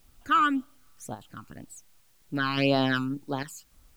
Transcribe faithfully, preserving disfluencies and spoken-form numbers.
calm slash confidence. My um, last